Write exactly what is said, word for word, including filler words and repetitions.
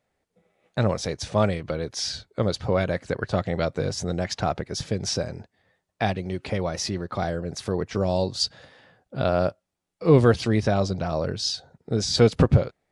I don't want to say it's funny, but it's almost poetic that we're talking about this. And the next topic is FinCEN, adding new K Y C requirements for withdrawals uh, over three thousand dollars. So it's proposed.